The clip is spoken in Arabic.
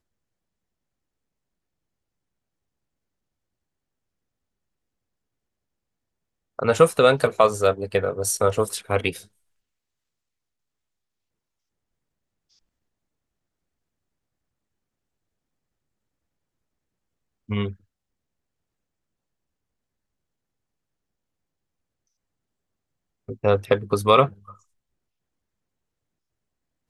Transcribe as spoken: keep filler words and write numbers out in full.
انا شفت بنك الحظ قبل كده بس ما شفتش حريف. مم. انت بتحب كزبرة؟